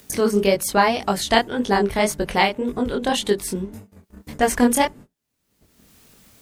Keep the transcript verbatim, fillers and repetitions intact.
Arbeitslosengeld zwei aus Stadt und Landkreis begleiten und unterstützen. Das Konzept